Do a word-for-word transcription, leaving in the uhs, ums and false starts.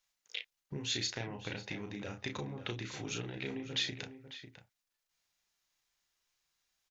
Un sistema operativo didattico molto diffuso nelle università.